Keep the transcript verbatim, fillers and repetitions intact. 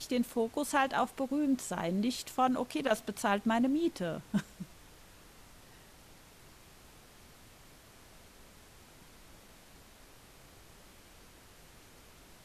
den Fokus halt auf berühmt sein, nicht von, okay, das bezahlt meine Miete.